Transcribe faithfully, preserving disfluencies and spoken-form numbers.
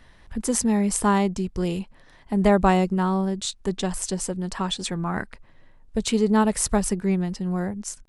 Princess Mary sighed deeply, and thereby acknowledged the justice of Natasha's remark, but she did not express agreement in words.